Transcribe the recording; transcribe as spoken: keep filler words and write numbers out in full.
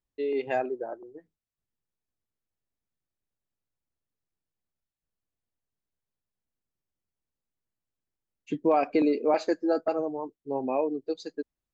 de realidade, né? Tipo aquele, eu acho que atividade paranormal, normal, não tenho certeza.